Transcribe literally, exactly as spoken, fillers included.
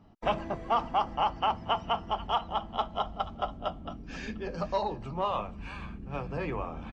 Oh, Damar. Uh, there you are.